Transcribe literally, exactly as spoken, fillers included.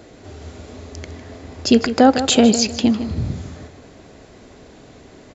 тик так часики